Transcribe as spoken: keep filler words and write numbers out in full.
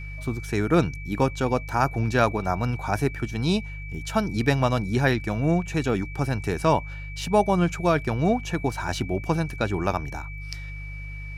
소득세율은 이것저것 다 공제하고 남은 과세 표준이 천이백만 원 이하일 경우 최저 육 퍼센트에서 십억 원을 초과할 경우 최고 사십오 퍼센트까지 올라갑니다.